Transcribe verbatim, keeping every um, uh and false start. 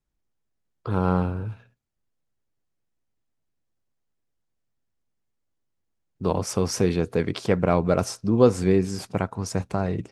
Ah, nossa, ou seja, teve que quebrar o braço duas vezes para consertar ele.